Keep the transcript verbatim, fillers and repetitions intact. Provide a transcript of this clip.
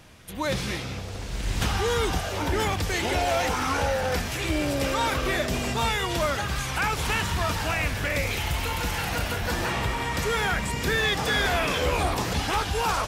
With me. Woo! You're a big guy! Rocket! Fireworks! How's this for a plan B? Drax! Pig down! Hop,